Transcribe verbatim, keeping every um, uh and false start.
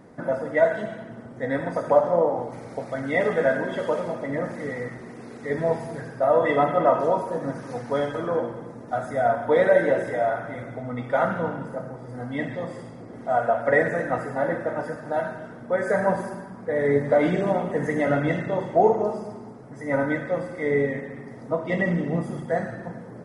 En el caso de Jackie, tenemos a cuatro compañeros de la lucha, cuatro compañeros que hemos estado llevando la voz de nuestro pueblo hacia afuera y hacia eh, comunicando nuestros posicionamientos a la prensa nacional e internacional. Pues hemos eh, caído en señalamientos burdos, en señalamientos que no tienen ningún sustento.